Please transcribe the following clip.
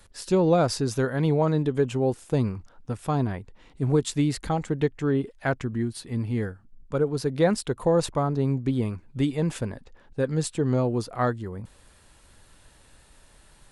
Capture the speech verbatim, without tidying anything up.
Still less is there any one individual thing, the finite, in which these contradictory attributes inhere. But it was against a corresponding being, the infinite, that Mister Mill was arguing.